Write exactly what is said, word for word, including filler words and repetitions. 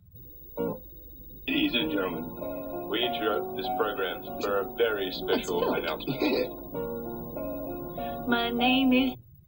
Ladies and gentlemen, we interrupt this program for a very special announcement. My name is